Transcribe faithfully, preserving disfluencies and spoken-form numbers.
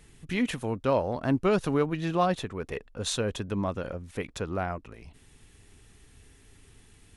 "Beautiful doll, and Bertha will be delighted with it," asserted the mother of Victor loudly.